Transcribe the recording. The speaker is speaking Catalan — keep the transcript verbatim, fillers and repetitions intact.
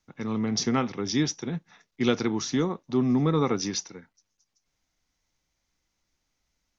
en el mencionat registre i l'atribució d'un número de registre.